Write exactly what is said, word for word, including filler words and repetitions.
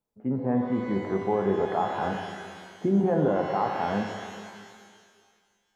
今天继续直播这个杂谈，今天的杂谈